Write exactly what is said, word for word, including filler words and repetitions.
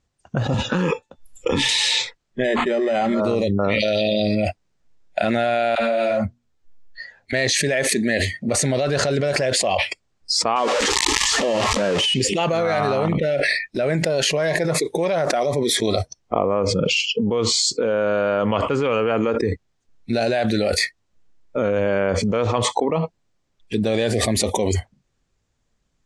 ماشي يلا يا عم دورك. آه آه انا ماشي في لعيب في دماغي، بس المره دي خلي بالك لعيب صعب. صعب اه ماشي. مش صعب قوي يعني، لو انت لو انت شويه كده في الكوره هتعرفه بسهوله. خلاص ماشي. بص آه معتزل ولا بيلعب دلوقتي؟ لا لاعب دلوقتي. آه في الدوريات الخمسه الكبرى. في الدوريات الخمسه الكبرى.